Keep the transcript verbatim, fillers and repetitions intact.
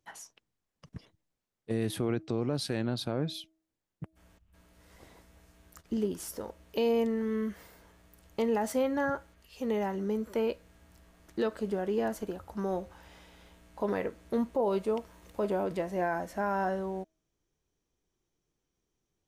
Eh, sobre todo la cena, ¿sabes? Listo. En, en la cena, generalmente lo que yo haría sería como comer un pollo, pollo ya sea asado